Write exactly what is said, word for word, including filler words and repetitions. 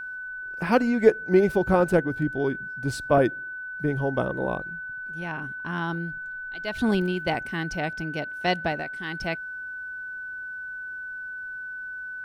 how do you get meaningful contact with people despite being homebound a lot? Yeah, um, I definitely need that contact and get fed by that contact.